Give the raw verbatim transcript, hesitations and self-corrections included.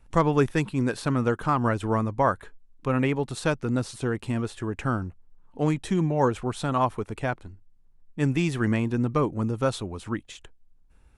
probably thinking that some of their comrades were on the bark, but unable to set the necessary canvas to return. Only two Moors were sent off with the captain, and these remained in the boat when the vessel was reached.